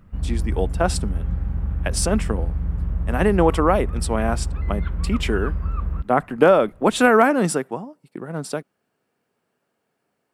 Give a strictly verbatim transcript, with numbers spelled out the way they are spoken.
Let's use the Old Testament at Central. And I didn't know what to write. And so I asked my teacher, Doctor Doug, what should I write on? He's like, well, you could write on Second